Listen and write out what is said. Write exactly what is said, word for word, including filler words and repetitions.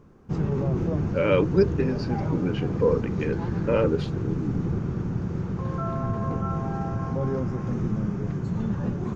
Uh, what is his position called again? Honestly.